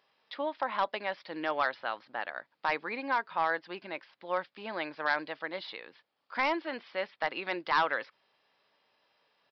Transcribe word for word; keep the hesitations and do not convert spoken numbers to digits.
tool for helping us to know ourselves better. By reading our cards, we can explore feelings around different issues. Crayons insist that even doubters